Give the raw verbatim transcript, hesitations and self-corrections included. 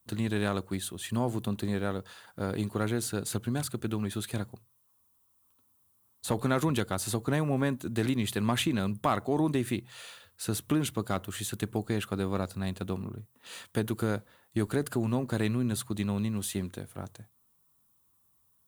întâlnire reală cu Iisus și nu au avut o întâlnire reală, îi încurajez să, să primească pe Domnul Iisus chiar acum. Sau când ajungi acasă, sau când ai un moment de liniște, în mașină, în parc, oriunde-i fi, să-ți plângi păcatul și să te pocăiești cu adevărat înaintea Domnului. Pentru că eu cred că un om care nu-i născut din nou nici nu simte, frate.